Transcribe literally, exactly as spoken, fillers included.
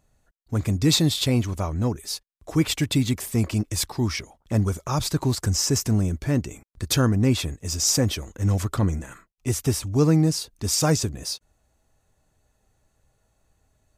When conditions change without notice, quick strategic thinking is crucial. And with obstacles consistently impending, determination is essential in overcoming them. It's this willingness, decisiveness,